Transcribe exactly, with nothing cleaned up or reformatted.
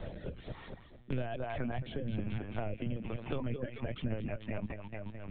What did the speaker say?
that connection and uh, being able to still make that connection at N F C M.